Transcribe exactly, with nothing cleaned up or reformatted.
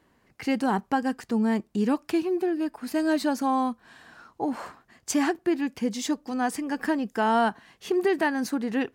그래도 아빠가 그동안 이렇게 힘들게 고생하셔서 오, 제 학비를 대주셨구나 생각하니까 힘들다는 소리를